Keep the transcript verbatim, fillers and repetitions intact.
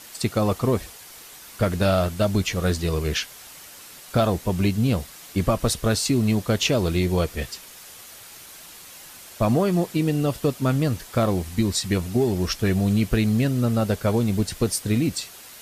стекала кровь, когда добычу разделываешь. Карл побледнел, и папа спросил, не укачало ли его опять. По-моему, именно в тот момент Карл вбил себе в голову, что ему непременно надо кого-нибудь подстрелить,